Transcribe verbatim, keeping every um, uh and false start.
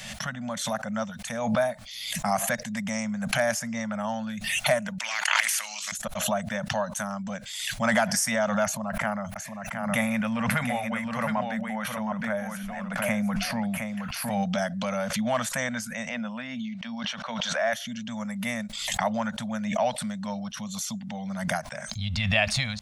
pretty much like another tailback. I affected the game in the passing game, and I only had to block I S Os and stuff like that part time. But when I got to Seattle, that's when I kind of that's when I kind of gained a little bit more weight, put on my big boy shoulder pads, and, and became a true became a true fullback. But uh, if you want to stay in this in, in the league, you do what your coaches ask you to do. And again, I wanted to win the ultimate goal, which was a Super Bowl, and I got that. You did that too.